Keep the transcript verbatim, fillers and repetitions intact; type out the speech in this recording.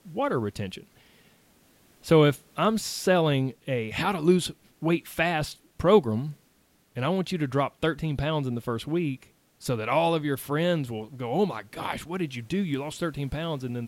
water retention. So if I'm selling a how to lose weight fast program and I want you to drop thirteen pounds in the first week so that all of your friends will go, oh my gosh, what did you do? You lost thirteen pounds. And then